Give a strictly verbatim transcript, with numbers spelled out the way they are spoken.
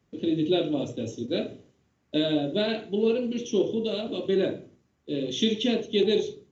kreditlər vasitəsilə və bunların bir çoxu da belə şirkət gedir